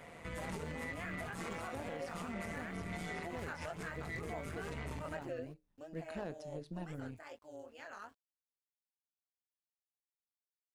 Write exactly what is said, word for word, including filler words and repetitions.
recurred to his memory.